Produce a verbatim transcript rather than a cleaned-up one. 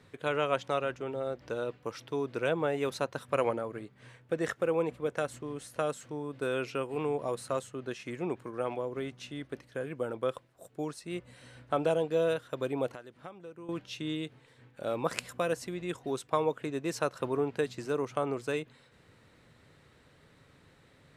غږ آشنا راډیو د پښتو درېیمه یو ساعته خپرونه اورئ. په دې خپرونې کې به تاسو ستاسو د غږونو او ستاسو د شعرونو پروګرام واورئ چې په تکراري بڼه به خپور سي. همدارنګه خبري مطالب هم لرو چې مخکې خپاره سوي دي، خو اوس پام وکړئ د دې ساعت خبرونو ته چې زه روښان نورزی